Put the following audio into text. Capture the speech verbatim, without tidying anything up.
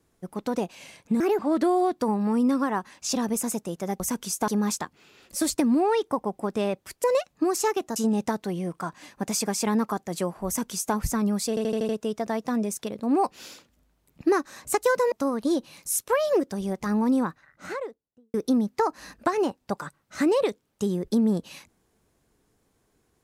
ということで、なるほどと思いながら調べさせていただきお先してきました。そしてもう一個ここでプッとね申し上げたネタというか、私が知らなかった情報をさっきスタッフさんに教えていただいたんですけれども、まあ先ほどの通りスプリングという単語には春っていう意味とバネとか跳ねるっていう意味